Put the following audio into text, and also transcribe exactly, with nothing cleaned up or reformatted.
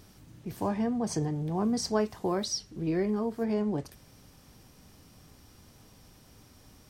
Before him was an enormous white horse, rearing over him with